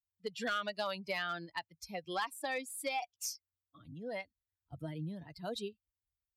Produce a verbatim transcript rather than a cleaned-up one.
the drama going down at the Ted Lasso set. I knew it. I bloody knew it. I told you.